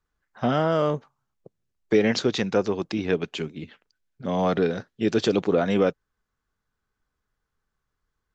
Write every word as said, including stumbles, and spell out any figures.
हाँ, पेरेंट्स को चिंता तो होती है बच्चों की। और ये तो चलो पुरानी बात।